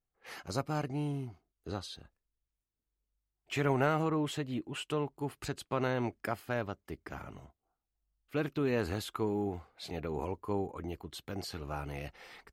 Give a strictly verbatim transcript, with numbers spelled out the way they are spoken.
A za pár dní zase. Čirou náhodou sedí u stolku v předspaném kafé Vatikánu. Flirtuje s hezkou, snědou holkou od někud z Pensylvánie,